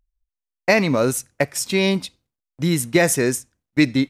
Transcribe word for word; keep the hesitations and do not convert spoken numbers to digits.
Animals exchange these gases with the